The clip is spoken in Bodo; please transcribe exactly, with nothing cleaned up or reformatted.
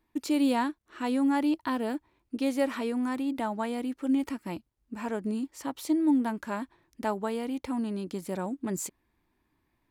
पुछेरीआ हायुंआरि आरो गेजेर हायुंआरि दावबायारिफोरनि थाखाय भारतनि साबसिन मुंदांखा दावबायारि थावनिनि गेजेराव मोनसे।